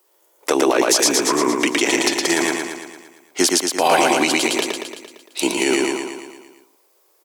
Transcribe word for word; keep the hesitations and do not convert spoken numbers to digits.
The lights in the room began to dim. His, his body weakened. He knew